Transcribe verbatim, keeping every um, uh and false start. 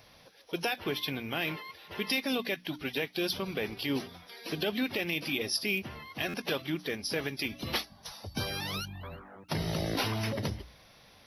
With that question in mind, we take a look at two projectors from BenQ, the W ten eighty S T and the W ten seventy.